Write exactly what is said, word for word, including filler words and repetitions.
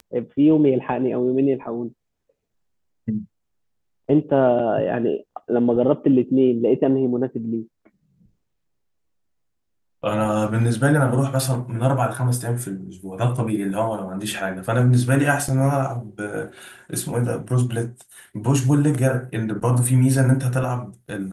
في يوم يلحقني او يومين يلحقوني. مم. انت يعني لما جربت الاتنين لقيت انهي مناسب ليك؟ انا بالنسبه لي انا بروح مثلا من اربع لخمس ايام في الاسبوع، ده الطبيعي اللي هو انا ما عنديش حاجه. فانا بالنسبه لي احسن ان انا العب آه، اسمه ايه ده، بروس بليت، بوش بول ليج. يعني ان برضه في ميزه ان انت هتلعب